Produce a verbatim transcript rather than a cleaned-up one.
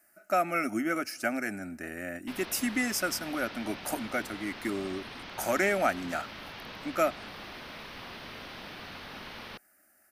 감을 의회가 주장을 했는데 이게 티비에서 선거의 어떤 그 그러니까 저기 그 거래용 아니냐. 그러니까